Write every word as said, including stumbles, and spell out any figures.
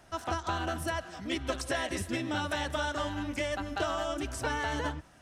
Auf der anderen Seite, mittags Zeit ist nimmer weit, warum geht denn da nix weiter?